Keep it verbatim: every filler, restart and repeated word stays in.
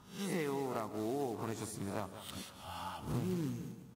해요라고 보내주셨습니다. 아, 음.